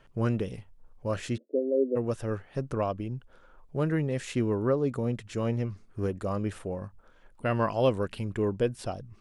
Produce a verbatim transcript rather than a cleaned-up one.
One day, while she still lay there with her head throbbing, wondering if she were really going to join him who had gone before, Grandma Oliver came to her bedside.